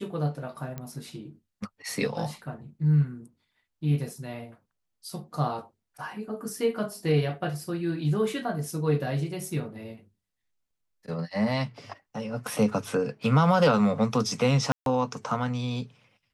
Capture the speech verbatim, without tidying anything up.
中古だったら買えますし、ですよ。確かに。うん。いいですね。そっか。大学生活でやっぱりそういう移動手段ですごい大事ですよね。ですよね。大学生活。今まではもう本当自転車と、あとたまに